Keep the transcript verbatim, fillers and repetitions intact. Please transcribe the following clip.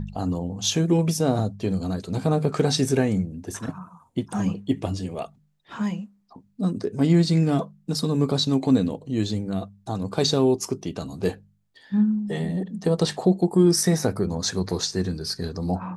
あの、就労ビザっていうのがないとなかなか暮らしづらいんですね。あい、あの、はい。一般人は。はい。なので、まあ、友人が、その昔のコネの友人が、あの、会社を作っていたので、うん。えーで、私、広告制作の仕事をしているんですけれども、あ